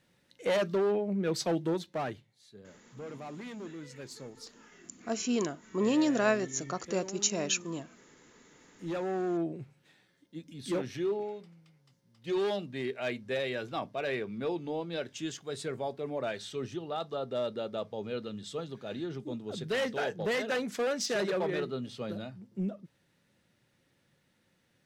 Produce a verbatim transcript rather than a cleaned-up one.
é do meu saudoso pai, Dorvalino Luiz de Souza. Афина, мне не нравится, как ты отвечаешь мне. Eu... E, e surgiu de onde a ideia... Não, peraí, o meu nome artístico vai ser Walter Moraes. Surgiu lá da, da, da, da Palmeira das Missões, do Carijo, quando você desde, cantou a Palmeira? Desde a infância. Desde a Palmeira das Missões, né? Não.